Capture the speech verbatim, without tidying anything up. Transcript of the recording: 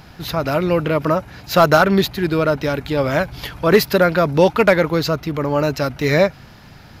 साधारण लोडर अपना साधारण मिस्त्री द्वारा तैयार किया हुआ है। और इस तरह का बॉकेट अगर कोई साथी बनवाना चाहते हैं